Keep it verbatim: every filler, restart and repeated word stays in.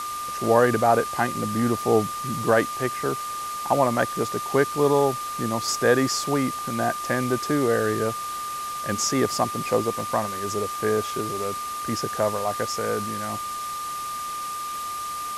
that's worried about it painting a beautiful, great picture. I want to make just a quick little, you know, steady sweep in that ten to two area and see if something shows up in front of me. Is it a fish? Is it a piece of cover? Like I said, you know.